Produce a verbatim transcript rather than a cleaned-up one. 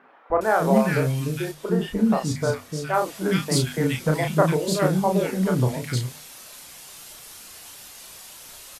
var närvarande vid polisinsatser i anslutning till demonstrationer av olika slag.